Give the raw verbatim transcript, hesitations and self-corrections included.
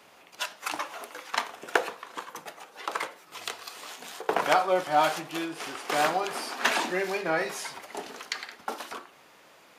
Mettler packages this balance extremely nice.